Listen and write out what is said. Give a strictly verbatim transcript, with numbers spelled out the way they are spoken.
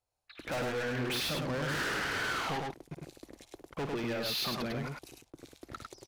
got it around here somewhere. Hopefully he has something.